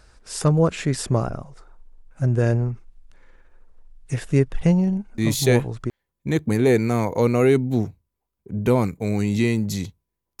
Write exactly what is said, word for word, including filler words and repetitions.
Somewhat she smiled, and then, if the opinion of mortals be... nípínlẹ̀ náà, Honorable Don Onyenji